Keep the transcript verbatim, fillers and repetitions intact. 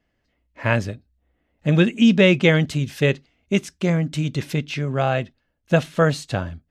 has it. And with eBay Guaranteed Fit, it's guaranteed to fit your ride the first time.